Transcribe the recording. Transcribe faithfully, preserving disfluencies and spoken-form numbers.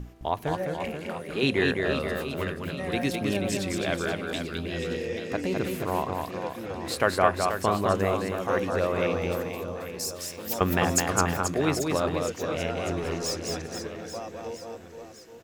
author, author creator, creator of one of the biggest memes to ever, ever, ever be Pepe the Frog. Started off as fun-loving, party-going, from Matt's Comics Boys Club, and his